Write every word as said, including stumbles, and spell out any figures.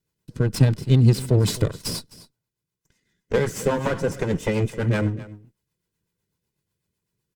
per attempt in his four starts. There's so much that's going to change for him.